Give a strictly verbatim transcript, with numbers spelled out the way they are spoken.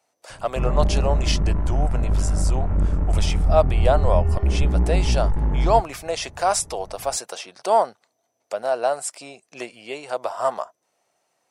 המלונות שלו נשדדו ונבזזו, ובשבעה בינואר חמישים ותשע, יום לפני שקסטרו תפס את השלטון, פנה לנסקי לאיי הבהמה.